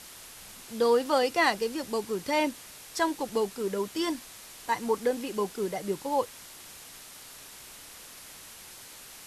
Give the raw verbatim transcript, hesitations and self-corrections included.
Đối với cả cái việc bầu cử thêm trong cuộc bầu cử đầu tiên tại một đơn vị bầu cử đại biểu Quốc hội.